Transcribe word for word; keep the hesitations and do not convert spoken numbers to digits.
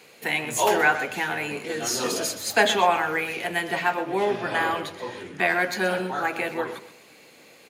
things throughout the county is just a special honoree, and then to have a world-renowned baritone like Edward